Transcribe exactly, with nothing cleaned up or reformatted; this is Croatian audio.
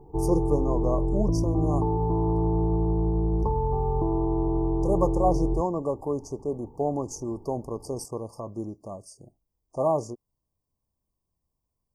crkvenog učenja. Treba tražiti onoga koji će tebi pomoći u tom procesu rehabilitacije. Traži